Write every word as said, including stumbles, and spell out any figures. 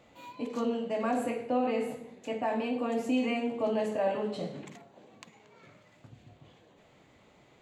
y con demás sectores que también coinciden con nuestra lucha.